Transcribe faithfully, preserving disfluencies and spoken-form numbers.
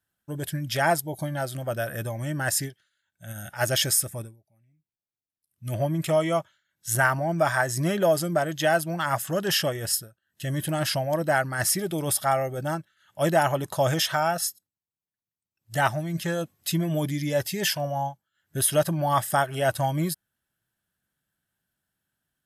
رو بتونید جذب بکنین از اونها و در ادامه مسیر ازش استفاده بکنین. نهم این که آیا زمان و هزینه لازم برای جذب اون افراد شایسته که میتونن شما رو در مسیر درست قرار بدن آیا در حال کاهش هست؟ دهم این که تیم مدیریتی شما به صورت موفقیت آمیز